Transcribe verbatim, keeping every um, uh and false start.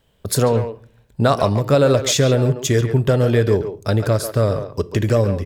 సంవత్సరం నా అమ్మకాల లక్ష్యాలను చేరుకుంటానో లేదో అని కాస్త ఒత్తిడిగా ఉంది.